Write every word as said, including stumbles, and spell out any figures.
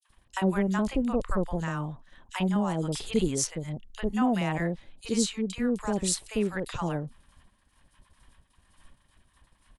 I wear nothing but purple now. I know I look hideous in it, but no matter, it is your dear brother's favorite color.